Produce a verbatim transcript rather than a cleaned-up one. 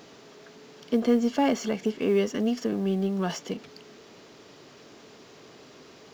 intensify at selective areas and leave the remaining rustic.